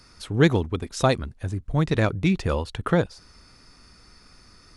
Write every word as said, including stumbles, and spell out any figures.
wriggled with excitement as he pointed out details to Chris.